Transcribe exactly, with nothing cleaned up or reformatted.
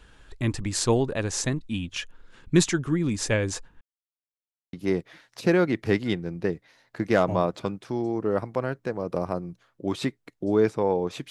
and to be sold at a cent each. Mister Greeley says, 이게 체력이 백이 있는데 그게 아마 어. 전투를 한 번 할 때마다 한 오에서 십